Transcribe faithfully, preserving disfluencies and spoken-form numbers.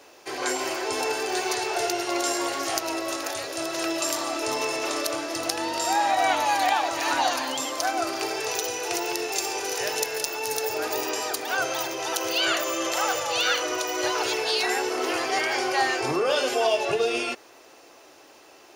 Run, please.